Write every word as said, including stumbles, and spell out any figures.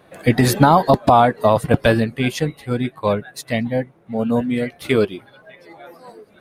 It is now a part of representation theory called standard monomial theory.